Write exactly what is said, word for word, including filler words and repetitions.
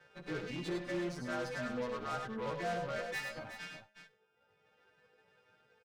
do a D J piece, and now it's kind of more of a rock and roll guy, but